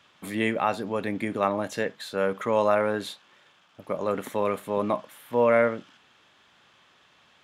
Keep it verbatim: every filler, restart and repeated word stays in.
view as it would in Google Analytics. So crawl errors, I've got a load of four oh four, not four error,